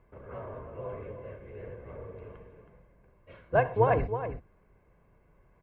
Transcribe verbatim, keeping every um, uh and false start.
Likewise,